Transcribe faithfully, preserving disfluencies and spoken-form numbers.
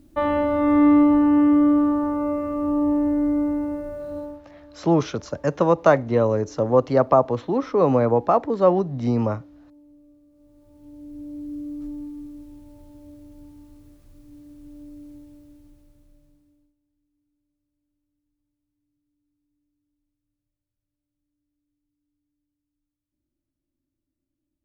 Слушаться. Это вот так делается. Вот я папу слушаю, моего папу зовут Дима.